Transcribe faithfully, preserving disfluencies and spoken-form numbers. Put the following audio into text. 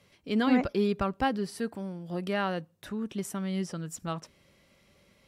Et non, ouais. il, et il parle pas de ceux qu'on regarde toutes les cinq minutes sur notre smartphone.